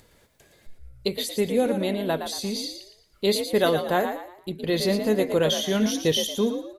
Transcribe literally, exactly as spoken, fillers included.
Exteriorment l'absis és peraltat i presenta decoracions d'estuc